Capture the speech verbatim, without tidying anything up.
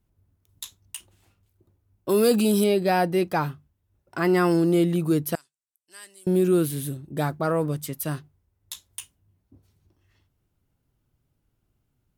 Onweghị ihe ga-adị ka anyanwụ n'eluigwe taa, naanị mmiri ozuzo ga-akpara ụbọchị taa.